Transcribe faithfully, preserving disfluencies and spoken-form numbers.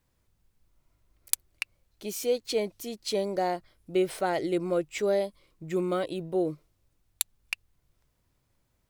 Kisiechen ti tienga befa le mocoe juma ibo.